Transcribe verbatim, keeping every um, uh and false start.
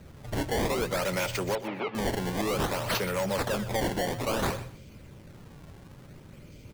Sorry about it, Master. What we witnessed in the U S box, and it almost unfolded on Friday.